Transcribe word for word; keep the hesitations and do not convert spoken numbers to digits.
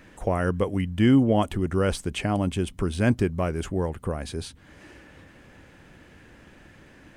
choir, but we do want to address the challenges presented by this world crisis.